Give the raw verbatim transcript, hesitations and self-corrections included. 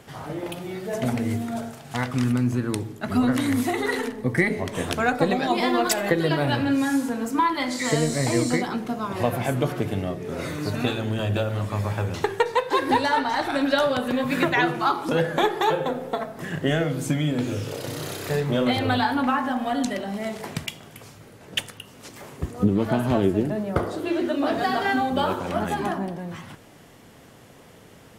اسمحي معكم المنزل و اوكي اوكي كلم كلم اهلي من المنزل بس معلش كلم اهلي اوكي بخاف احب اختك انه تتكلم وياي دائما بخاف احبها لا ما اخذ مجوزه ما فيك تعب يا سمينه يلا ايه ما لانه بعدها مولده لهيك نبقى على حالي دي شوفي بدهم محموضه